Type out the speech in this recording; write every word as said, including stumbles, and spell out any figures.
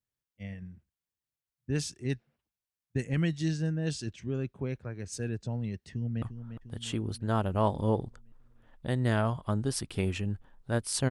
And this, it, the images in this, it's really quick. Like I said, it's only a two minute. That she was not at all old. And now, on this occasion, that certain